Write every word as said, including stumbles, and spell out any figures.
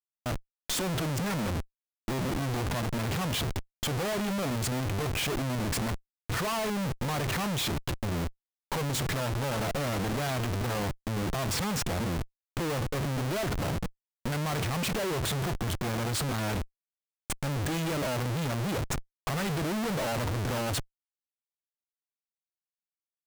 som tog hem ubåt Markanchik, så var det ju många som gick bort sig i liksom att Prime Markanchik kommer såklart vara övervärdigt bra i allsvenskan på ett individuellt plan. Men Markanchik är ju också en fotbollsspelare som är en del av en helhet. Han är ju beroende av att bli bra